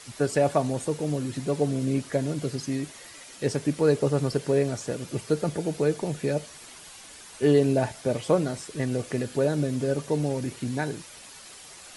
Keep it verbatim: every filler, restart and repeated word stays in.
usted sea famoso como Luisito Comunica, ¿no? Entonces sí, ese tipo de cosas no se pueden hacer. Usted tampoco puede confiar en las personas, en lo que le puedan vender como original.